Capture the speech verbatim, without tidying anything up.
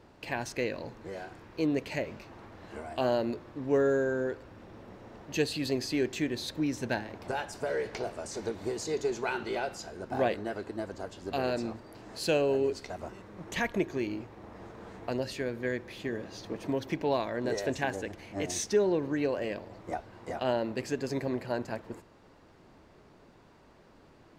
cask ale yeah. in the keg. Right. Um, we're just using C O two to squeeze the bag. That's very clever. So the C O two is around the outside of the bag right. and never, never touches the beer um, itself. So it's clever. Technically, unless you're a very purist, which most people are, and that's yes, fantastic, yeah, yeah. it's still a real ale. Yeah, yeah. Um, because it doesn't come in contact with